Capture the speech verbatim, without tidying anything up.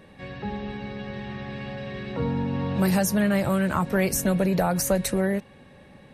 My husband and I own and operate Snow Buddy Dog Sled Tour.